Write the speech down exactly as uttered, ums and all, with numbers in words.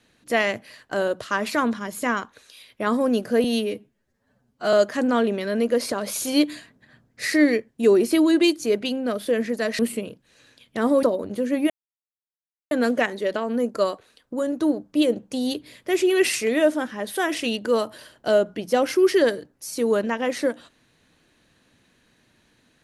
在呃爬上爬下，然后你可以呃看到里面的那个小溪是有一些微微结冰的，虽然是在上旬，然后走你就是越越能感觉到那个温度变低，但是因为十月份还算是一个呃比较舒适的气温，大概是